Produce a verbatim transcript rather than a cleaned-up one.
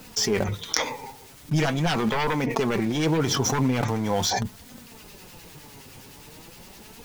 sera. Il laminato d'oro metteva in rilievo le sue forme armoniose.